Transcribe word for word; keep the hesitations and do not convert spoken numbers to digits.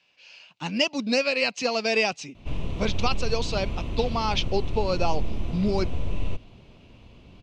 A nebuď neveriaci, ale veriaci. Verš dvadsaťosem, a Tomáš odpovedal, môj